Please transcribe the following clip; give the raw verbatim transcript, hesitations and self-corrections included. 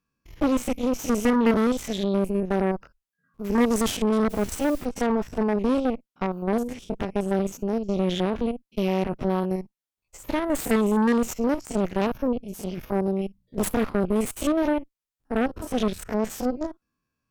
Пересекли сезонный рейс железных дорог. Вновь зашумели по всем путям автомобили, а в воздухе показались вновь дирижабли и аэропланы. Страны соединились вновь телеграфами и телефонами. Быстроходные стримеры, роль пассажирского судна,